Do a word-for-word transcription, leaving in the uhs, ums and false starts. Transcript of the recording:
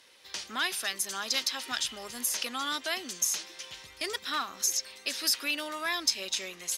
My friends and I don't have much more than skin on our bones. In the past, it was green all around here during this